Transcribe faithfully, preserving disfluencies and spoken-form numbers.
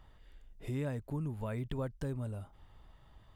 हे ऐकून वाईट वाटतंय मला.